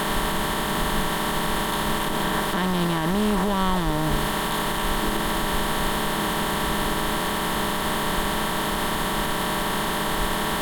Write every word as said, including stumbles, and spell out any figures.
anyịnya n'ihu anwụ.